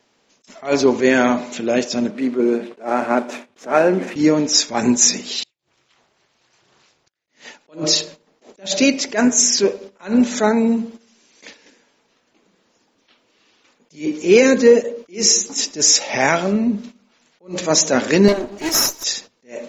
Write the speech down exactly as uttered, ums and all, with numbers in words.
Also wer vielleicht seine Bibel da hat, Psalm vierundzwanzig. Und da steht ganz zu Anfang, die Erde ist des Herrn und was darinnen ist, der